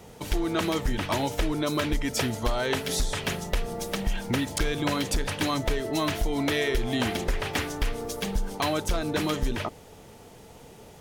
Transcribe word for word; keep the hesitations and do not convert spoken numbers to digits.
Ngifuna amavili, angifuna ama-negative vibes. Ngicela ungangitext, ungangibheki, ungangifoneli. Angiwathanda amavili.